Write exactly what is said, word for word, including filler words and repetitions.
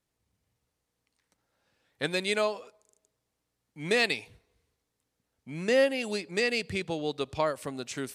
And then, you know, many, many, we, many people will depart from the truth